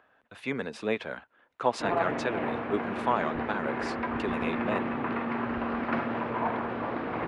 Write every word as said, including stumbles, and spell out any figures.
A few minutes later, Cossack artillery opened fire on the barracks, killing eight men.